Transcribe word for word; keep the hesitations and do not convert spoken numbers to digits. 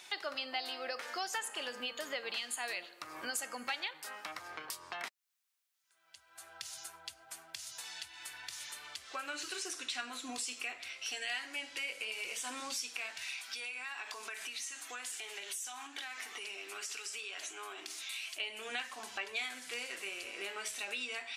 Recomienda el libro Cosas que los nietos deberían saber. ¿Nos acompaña? Cuando nosotros escuchamos música, generalmente eh, esa música llega a convertirse pues en el soundtrack de nuestros días, ¿no? En, en un acompañante de, de nuestra vida.